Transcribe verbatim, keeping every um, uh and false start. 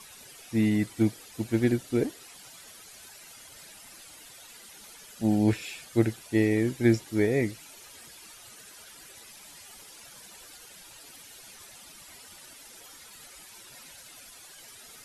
Sí, ¿tú, tú prefieres tu ex? Ush, ¿por qué? Pero es tu ex.